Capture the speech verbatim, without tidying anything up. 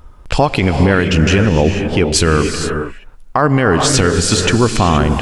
Talking of marriage in general, he observed, "Our marriage service is too refined.